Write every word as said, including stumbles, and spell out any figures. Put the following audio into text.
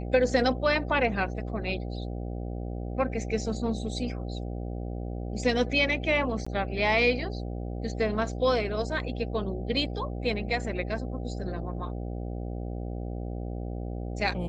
pero usted no puede emparejarse con ellos, porque es que esos son sus hijos. Usted no tiene que demostrarle a ellos que usted es más poderosa y que con un grito tienen que hacerle caso porque usted es la mamá. O sea,